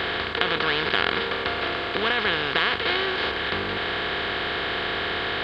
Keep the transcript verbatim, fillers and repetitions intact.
of a brainstem. Whatever that is,